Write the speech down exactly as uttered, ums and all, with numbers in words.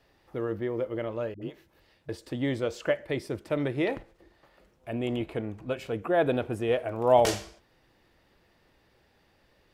The reveal that we're going to leave is to use a scrap piece of timber here, and then you can literally grab the nippers there and roll